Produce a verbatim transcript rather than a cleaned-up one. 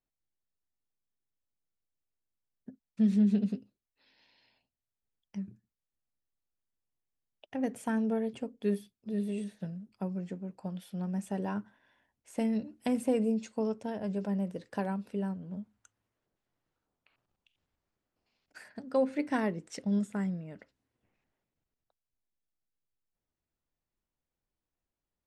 Evet, evet, sen böyle çok düz düzcüsün abur cubur konusunda. Mesela senin en sevdiğin çikolata acaba nedir? Karanfil mı? Gofrik hariç onu saymıyorum.